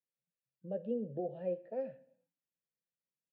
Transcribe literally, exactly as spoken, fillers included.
maging buhay ka.